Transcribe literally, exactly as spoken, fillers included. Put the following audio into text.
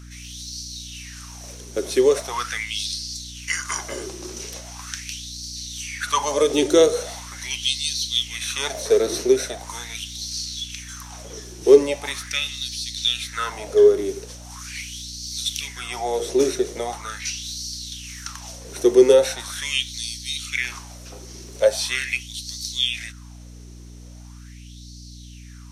от всего, что в этом мире. Чтобы в родниках, в глубине своего сердца расслышать голос Бога. Он непрестанно всегда с нами говорит. Но чтобы его услышать, нужно, чтобы наши суетные вихри осели, успокоили